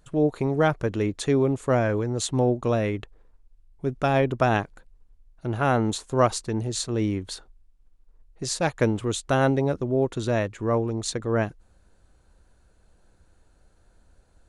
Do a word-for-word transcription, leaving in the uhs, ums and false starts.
walking rapidly to and fro in the small glade, with bowed back and hands thrust in his sleeves. His seconds were standing at the water's edge rolling cigarettes.